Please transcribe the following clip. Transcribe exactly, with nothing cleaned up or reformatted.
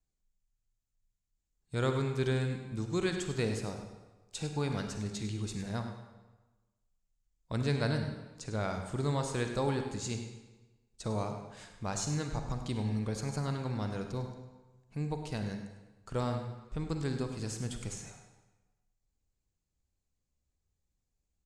여러분들은 누구를 초대해서 최고의 만찬을 즐기고 싶나요? 언젠가는 제가 브루노 마스를 떠올렸듯이 저와 맛있는 밥 한 끼 먹는 걸 상상하는 것만으로도 행복해하는 그러한 팬분들도 계셨으면 좋겠어요.